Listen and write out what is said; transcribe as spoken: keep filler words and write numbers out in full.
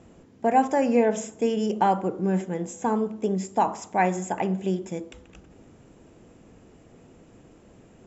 but after a year of steady upward movement some think stocks prices are inflated